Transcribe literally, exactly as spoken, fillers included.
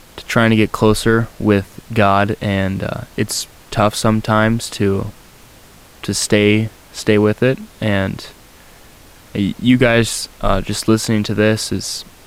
to trying to get closer with God, and uh, it's tough sometimes to to stay stay with it. And you guys uh, just listening to this is